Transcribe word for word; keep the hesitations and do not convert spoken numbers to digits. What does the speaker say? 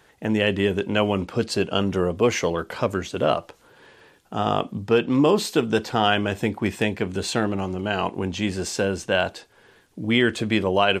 and the idea that no one puts it under a bushel or covers it up. Uh, but most of the time, I think we think of the Sermon on the Mount when Jesus says that we are to be the light of